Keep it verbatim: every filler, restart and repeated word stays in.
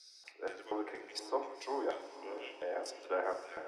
Det var väl liksom, tror jag, det är sådär.